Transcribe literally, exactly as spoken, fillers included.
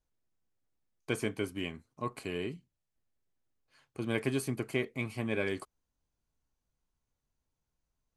Te sientes bien. Ok. Pues mira que yo siento que en general el